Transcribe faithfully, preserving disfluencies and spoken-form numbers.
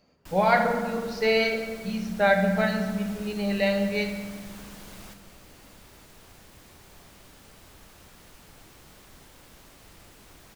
What would you say is the difference between a language?